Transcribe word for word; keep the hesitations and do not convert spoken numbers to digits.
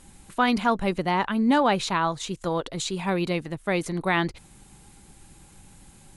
Find help over there, I know I shall, she thought as she hurried over the frozen ground.